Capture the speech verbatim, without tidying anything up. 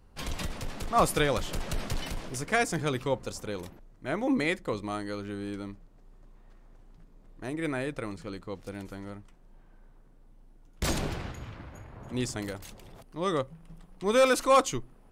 Malo strelaš. Zakaj sem helikopter strelil? Meni bo metka vzmanjgal, že vidim. Meni gre na E-treun s helikopterjem tam gor. Nisem ga. Logo. Model je skočil.